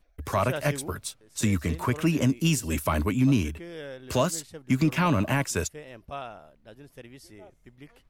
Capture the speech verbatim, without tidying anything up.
product experts, so you can quickly and easily find what you need. Plus, you can count on access